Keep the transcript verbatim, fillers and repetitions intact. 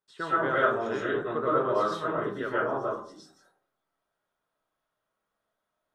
Si on veut arranger en collaboration avec différents artistes.